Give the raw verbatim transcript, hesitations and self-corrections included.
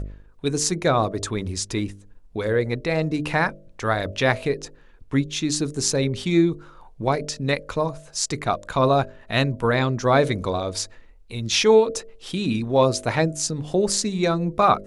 with a cigar between his teeth, wearing a dandy cap, drab jacket, breeches of the same hue, white neckcloth, stick-up collar, and brown driving gloves. In short, he was the handsome, horsey young buck